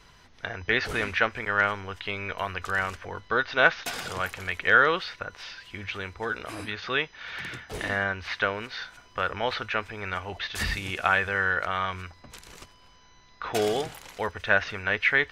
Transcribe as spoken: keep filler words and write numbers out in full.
And basically I'm jumping around looking on the ground for bird's nests so I can make arrows. That's hugely important, obviously, and stones. But I'm also jumping in the hopes to see either um, coal or potassium nitrate.